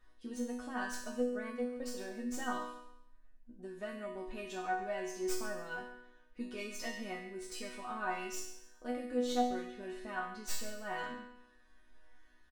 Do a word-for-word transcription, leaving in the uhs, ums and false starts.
He was in the clasp of the Grand Inquisitor himself, the venerable Pedro Arbuez de Esparra, who gazed at him with tearful eyes, like a good shepherd who had found his stray lamb.